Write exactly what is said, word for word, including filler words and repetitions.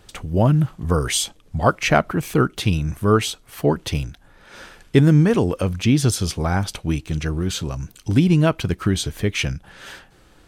One verse, Mark chapter thirteen, verse fourteen. In the middle of Jesus' last week in Jerusalem, leading up to the crucifixion,